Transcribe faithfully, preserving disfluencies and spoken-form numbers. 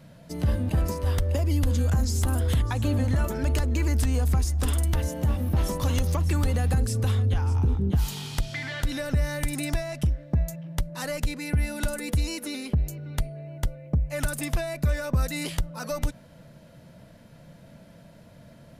Baby, would you answer? I give you love, make I give it to you faster. Cause you fucking with a gangster. Yeah, yeah. Billionaire in the making. I dey keep it real on the T T. Ain't nothing fake on your body. I go put